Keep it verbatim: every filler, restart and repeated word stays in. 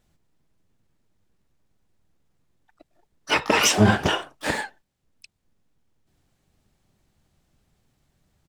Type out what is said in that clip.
やっぱりそうなんだ。